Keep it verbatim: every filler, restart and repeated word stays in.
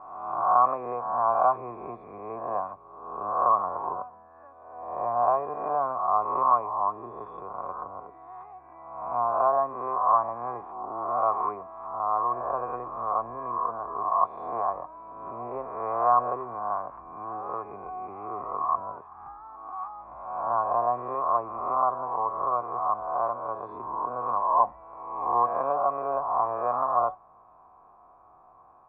ആണെങ്കിൽ ആ ഹെറിറ്റേജ് വില്ലേജിലാണ് ഉത്സവം നടക്കുക. രണ്ടായിരത്തിലാണ് ആദ്യമായി ഹോൺബിൽ ഫെസ്റ്റിവൽ നടക്കുന്നത്. നാഗാലാൻഡിലെ വനങ്ങളിൽ കൂടുണ്ടാക്കുകയും നാടോടി കഥകളിൽ നിറഞ്ഞു നിൽക്കുന്ന ഒരു പക്ഷിയായ ഇന്ത്യൻ വേഴാമ്പലിൽ നിന്നാണ് ഈ ഉത്സവത്തിന്റെ പേര് ഉത്ഭവിക്കുന്നത്. നാഗാലാൻഡിലെ വൈവിധ്യമാർന്ന ഗോത്രവർഗ സംസ്കാരം പ്രദർശിപ്പിക്കുന്നതിനൊപ്പം ഗോത്രങ്ങൾ തമ്മിലുള്ള സഹകരണം വളർ